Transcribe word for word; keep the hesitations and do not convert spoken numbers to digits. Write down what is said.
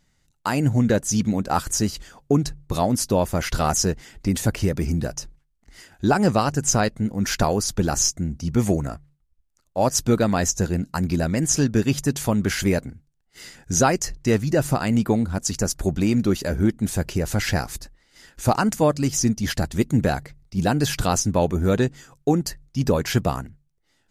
hundertsiebenundachtzig und Braunsdorfer Straße den Verkehr behindert. Lange Wartezeiten und Staus belasten die Bewohner. Ortsbürgermeisterin Angela Menzel berichtet von Beschwerden. Seit der Wiedervereinigung hat sich das Problem durch erhöhten Verkehr verschärft. Verantwortlich sind die Stadt Wittenberg, die Landesstraßenbaubehörde und die Deutsche Bahn.